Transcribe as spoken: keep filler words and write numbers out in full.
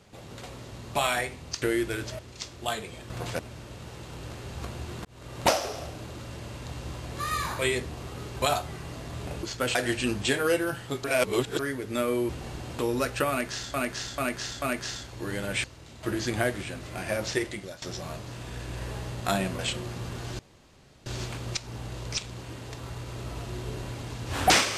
by show you that it's lighting it. Okay. Well, you, well, special hydrogen generator hooked up with no electronics, phonics, phonics, phonics. We're gonna sh producing hydrogen. I have safety glasses on. I am mission.